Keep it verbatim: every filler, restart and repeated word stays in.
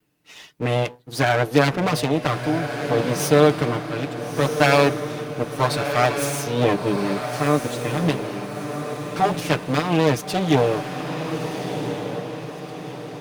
Mais vous avez un peu mentionné tantôt, vous voyez ça comme un projet qui peut-être va pouvoir se faire d'ici euh, deux mille trente, et cetera. Mais concrètement, là, est-ce qu'il y a